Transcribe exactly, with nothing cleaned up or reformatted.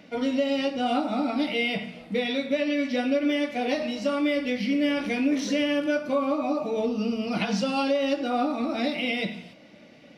Belü belü jandarmaya kare nizamiye döşine henüz zebe kol hazare da